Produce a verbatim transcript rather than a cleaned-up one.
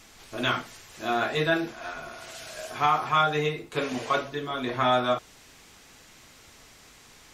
نعم. إذن هذه كالمقدمة لهذا